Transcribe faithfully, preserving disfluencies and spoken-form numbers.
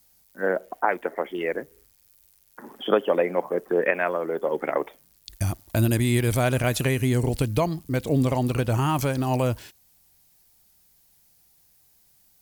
uh, uit te faseren. Zodat je alleen nog het uh, N L-alert overhoudt. Ja, en dan heb je hier de veiligheidsregio Rotterdam met onder andere de haven en alle